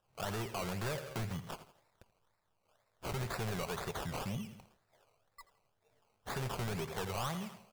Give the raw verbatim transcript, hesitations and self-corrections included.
Allez, en anglais, Edit. Sélectionnez le récursus ici. Sélectionnez le programme.